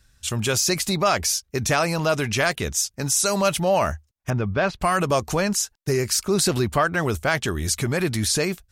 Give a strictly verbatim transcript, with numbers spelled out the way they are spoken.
From just sixty bucks, Italian leather jackets, and so much more. And the best part about Quince, they exclusively partner with factories committed to safe,